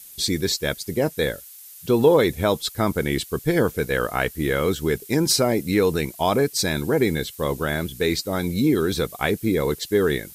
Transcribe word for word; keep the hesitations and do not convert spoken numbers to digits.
See the steps to get there. Deloitte helps companies prepare for their I P Os with insight-yielding audits and readiness programs based on years of I P O experience.